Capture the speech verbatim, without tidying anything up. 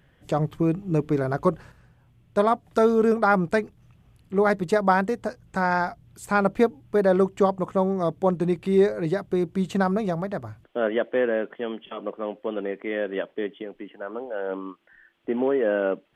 trong thưa nơi bây là nó còn ta lắp từ riêng đàm tịnh lúc ai bị che bán thế thà sàn phiếp bây giờ lúc chọp nó không pôn tây kia rẻ pe pi chín năm nóยังไม่ได้ป่ะrẻ pe là khi chọp nó không pôn tây kia rẻ pe chiang pi chín năm nó ទី មួយ